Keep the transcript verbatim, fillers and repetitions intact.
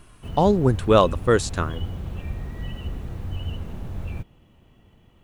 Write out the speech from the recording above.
All went well the first time.